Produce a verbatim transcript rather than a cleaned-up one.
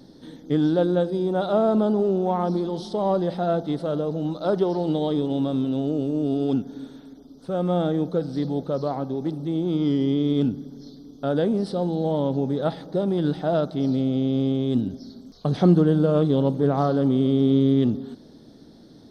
إلا الذين آمنوا وعملوا الصالحات فلهم أجر غير ممنون فما يكذبك بعد بالدين أليس الله بأحكم الحاكمين. الحمد لله رب العالمين،